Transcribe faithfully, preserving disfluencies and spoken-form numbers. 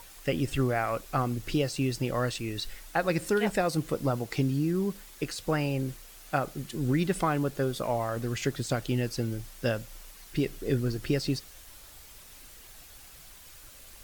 that you threw out, um, the P S Us and the R S Us, at like a thirty thousand yeah. foot level, can you explain, uh, redefine what those are, the restricted stock units and the, the P, it was a P S Us?